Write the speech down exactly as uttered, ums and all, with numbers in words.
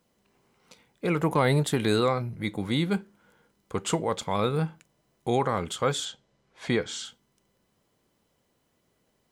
Eller du kan ringe til lederen Viggo Vive på toogtredive otteoghalvtreds firs.